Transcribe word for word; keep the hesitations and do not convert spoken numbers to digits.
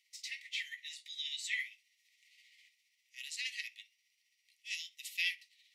the temperature is below zero. How does that happen? Well, the fact